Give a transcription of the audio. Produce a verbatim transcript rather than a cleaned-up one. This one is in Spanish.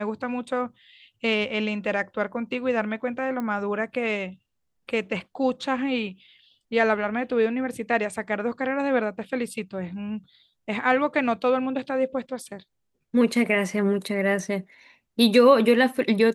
me gusta mucho eh, el interactuar contigo y darme cuenta de lo madura que, que te escuchas y, y al hablarme de tu vida universitaria, sacar dos carreras, de verdad te felicito. Es un, es algo que no todo el mundo está dispuesto a hacer. Muchas gracias, muchas gracias. Y yo, yo, la, fe- yo